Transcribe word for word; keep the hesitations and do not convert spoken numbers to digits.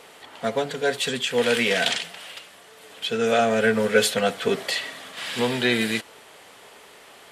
Ma quante carceri ci voleria? Se doveva avere un resto a tutti. Non devi dire.